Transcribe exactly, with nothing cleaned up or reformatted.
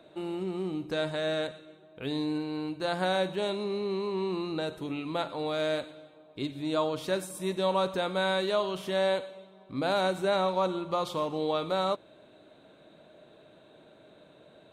المنتهى عندها جنة المأوى إذ يغشى السدرة ما يغشى ما زاغ البصر وما